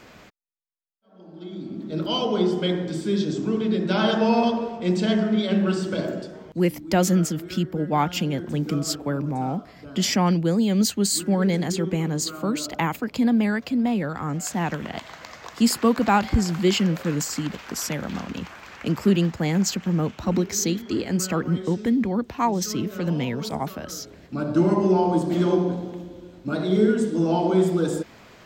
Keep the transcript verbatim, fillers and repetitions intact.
And always make decisions rooted in dialogue, integrity, and respect. With dozens of people watching at Lincoln Square Mall, Deshaun Williams was sworn in as Urbana's first African-American mayor on Saturday. He spoke about his vision for the seat at the ceremony, including plans to promote public safety and start an open-door policy for the mayor's office. My door will always be open. My ears will always listen.